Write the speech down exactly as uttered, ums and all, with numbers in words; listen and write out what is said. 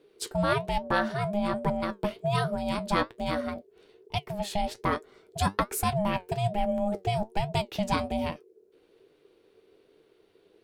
ਚਕਮਾਦੇ ਬਹਾਨਿਆਂ ਬੰਨਾ ਪਹਿਨੀਆਂ ਹੋਈਆਂ ਜਾਪਦੀਆਂ ਹਨ। ਇੱਕ ਵਿਸ਼ੇਸ਼ਤਾ ਜੋ ਅਕਸਰ ਮੈਤ੍ਰੇਈ ਦੇ ਮੂੰਹ ਦੇ ਉੱਤੇ ਦੇਖੀ ਜਾਂਦੀ ਹੈ।